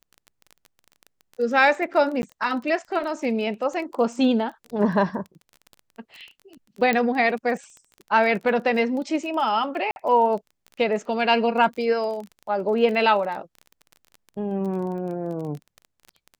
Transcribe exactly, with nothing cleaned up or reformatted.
Tú sabes que con mis amplios conocimientos en cocina, bueno, mujer, pues, a ver, pero ¿tenés muchísima hambre o quieres comer algo rápido o algo bien elaborado? Mm,